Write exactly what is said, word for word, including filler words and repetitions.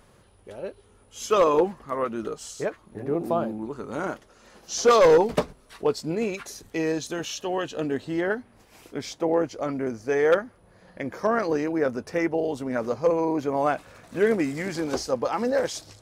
Got it. So, how do I do this? Yep, you're doing Ooh, fine. Look at that. So, what's neat is there's storage under here, there's storage under there, and currently we have the tables and we have the hose and all that. You're going to be using this stuff, but I mean, there's